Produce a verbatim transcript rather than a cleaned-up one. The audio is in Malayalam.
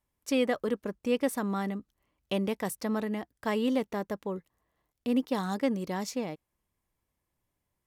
ചെയ്ത ഒരു പ്രത്യേക സമ്മാനം എൻറെ കസ്റ്റമറിന് കൈയിൽ എത്താത്തപ്പോൾ എനിക്ക് ആകെ നിരാശയായി.